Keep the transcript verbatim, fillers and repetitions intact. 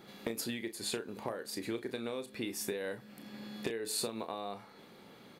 until you get to certain parts. If you look at the nose piece there, there's some uh,